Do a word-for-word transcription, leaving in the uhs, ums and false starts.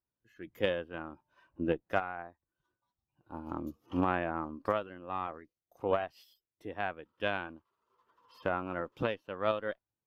because uh, the guy, um, my um, brother-in-law requests to have it done. So I'm going to replace the rotor